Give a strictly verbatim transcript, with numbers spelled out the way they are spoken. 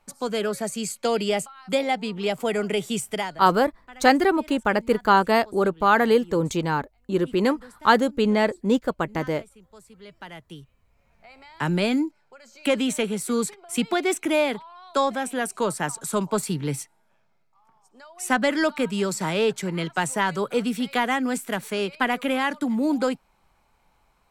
poderosas historias de la Biblia fueron registradas. அவர் சந்திரமுகி படத்திற்காக ஒரு பாடலில் தோன்றினார், இருப்பினும் அது பின்னர் நீக்கப்பட்டது. Amén. ¿Qué dice Jesús? Si puedes creer, todas las cosas son posibles. Saber lo que Dios ha hecho en el pasado edificará nuestra fe para crear tu mundo y